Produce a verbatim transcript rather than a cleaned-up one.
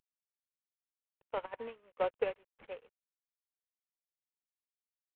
Forretningen godtgør dit tab.